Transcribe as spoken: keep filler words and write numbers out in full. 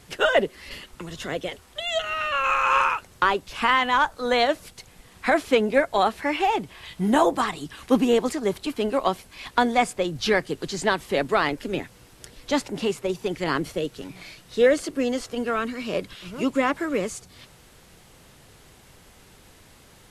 Good. I'm gonna try again. I cannot lift her finger off her head. Nobody will be able to lift your finger off unless they jerk it, which is not fair. Brian, come here. Just in case they think that I'm faking. Here is Sabrina's finger on her head. Mm-hmm. You grab her wrist.